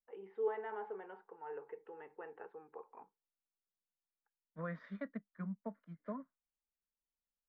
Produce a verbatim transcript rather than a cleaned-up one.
Y suena más o menos como a lo que tú me cuentas un poco. Pues fíjate que un poquito,